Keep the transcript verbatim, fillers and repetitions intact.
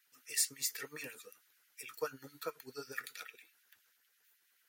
es míster Miracle, el cual nunca pudo derrotarle.